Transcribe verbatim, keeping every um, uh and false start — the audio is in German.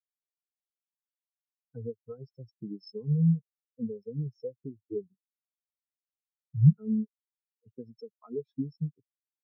Also ich weiß, dass die Sonne in der Sonne sehr viel wirkt. Mhm. Ähm, ob ich das jetzt auf alles schließen